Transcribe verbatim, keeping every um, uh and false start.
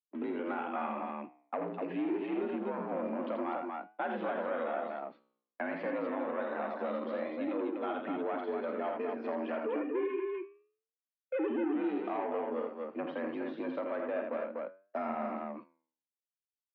believe it or not. Um, if you if you if you go home, I'm talking about not just like a regular house. And I ain't saying nothing wrong with a regular house, but I'm saying, you know, a lot of people watch this, y'all business homes, y'all do really all over, you know what I'm saying, you see and stuff like that, but, but, um,